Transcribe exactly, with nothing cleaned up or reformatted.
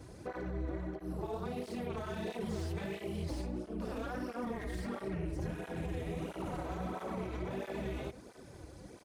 Always in my space, but I know someday I'll make